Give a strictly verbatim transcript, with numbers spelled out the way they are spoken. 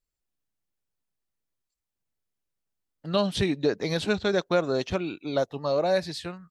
No, sí, de- en eso yo estoy de acuerdo. De hecho, l- la tomadora de decisión